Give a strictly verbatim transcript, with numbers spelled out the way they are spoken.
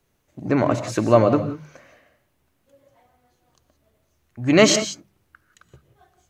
Değil mi? Açıkçası bulamadım. Güneş